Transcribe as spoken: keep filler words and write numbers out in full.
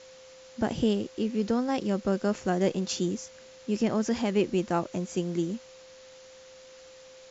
But hey, if you don't like your burger flooded in cheese, you can also have it without and singly.